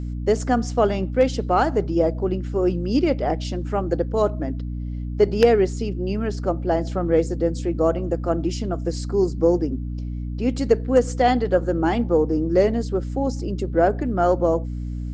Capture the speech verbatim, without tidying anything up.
This comes following pressure by the D A calling for immediate action from the department. The D A received numerous complaints from residents regarding the condition of the school's building. Due to the poor standard of the main building, learners were forced into broken mobile